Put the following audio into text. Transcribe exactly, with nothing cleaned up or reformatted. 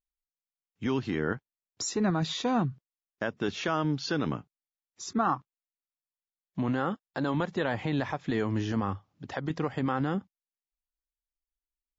You'll hear سينما الشام at the Sham Cinema. اسمع. منى، أنا ومرتي رايحين لحفلة يوم الجمعة، بتحبي تروحي معنا؟